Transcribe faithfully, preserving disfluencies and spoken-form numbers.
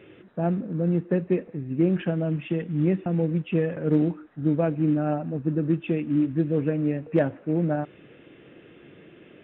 tam, no niestety zwiększa nam się niesamowicie ruch z uwagi na no, wydobycie i wywożenie piasku na